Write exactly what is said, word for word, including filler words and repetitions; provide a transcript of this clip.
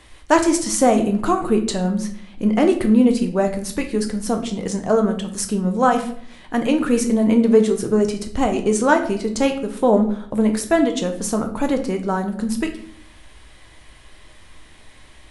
That is to say, in concrete terms, in any community where conspicuous consumption is an element of the scheme of life, an increase in an individual's ability to pay is likely to take the form of an expenditure for some accredited line of conspicuous